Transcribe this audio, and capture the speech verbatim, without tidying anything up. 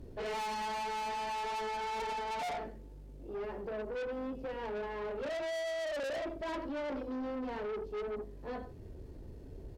Я добрый человек, так я меня учил.